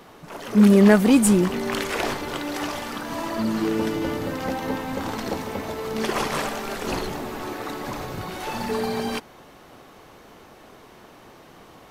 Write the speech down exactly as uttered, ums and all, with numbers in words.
Не навреди.